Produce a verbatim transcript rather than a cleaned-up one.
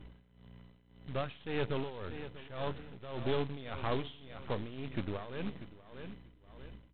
Thus saith the Lord, shalt thou build me a house for me to dwell in?